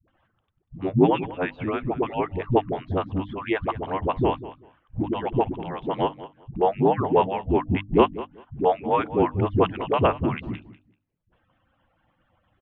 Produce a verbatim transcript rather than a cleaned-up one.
মুঘল ভাইচৰয়সকলৰ এশ পঞ্চাছ বছৰীয়া শাসনৰ পাছত সোতৰশ সোতৰ চনত বংগৰ নবাবৰ কৰ্তৃত্বত বংগই অৰ্ধ স্বাধীনতা লাভ কৰিছিল।